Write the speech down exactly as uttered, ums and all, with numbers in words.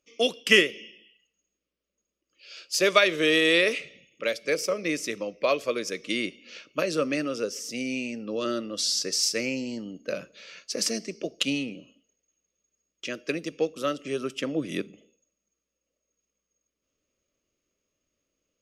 o quê? Você vai ver, presta atenção nisso, irmão. Paulo falou isso aqui, mais ou menos assim, no ano sessenta, sessenta e pouquinho. Tinha trinta e poucos anos que Jesus tinha morrido.